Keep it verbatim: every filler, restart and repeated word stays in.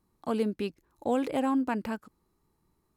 Olympic अल around बान्थाखौ